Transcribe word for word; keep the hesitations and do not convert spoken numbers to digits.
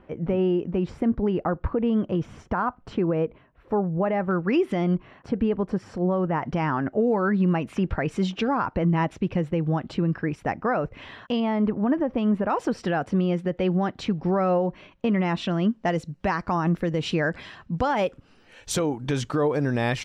They they simply are putting a stop to it for whatever reason to be able to slow that down. Or you might see prices drop, and that's because they want to increase that growth. And one of the things that also stood out to me is that they want to grow internationally. That is back on for this year. But So does grow internationally